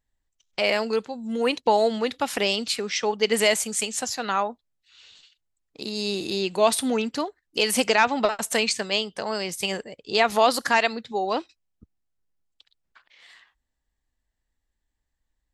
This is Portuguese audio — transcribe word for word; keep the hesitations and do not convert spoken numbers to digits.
É um grupo muito bom, muito pra frente. O show deles é assim sensacional e, e gosto muito. Eles regravam bastante também, então eles têm e a voz do cara é muito boa.